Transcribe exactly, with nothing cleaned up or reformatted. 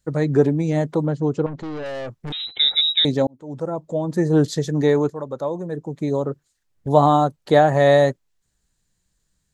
तो भाई गर्मी है तो मैं सोच रहा हूँ कि अ, नहीं जाऊँ। तो उधर आप कौन से हिल स्टेशन गए हुए, थोड़ा बताओगे मेरे को कि और वहाँ क्या है।